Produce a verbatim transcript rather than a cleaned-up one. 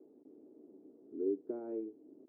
หรือกาย